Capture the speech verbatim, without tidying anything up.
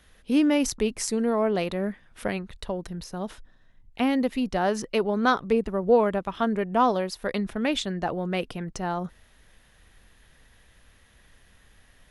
He may speak sooner or later, Frank told himself, and if he does, it will not be the reward of a hundred dollars for information that will make him tell.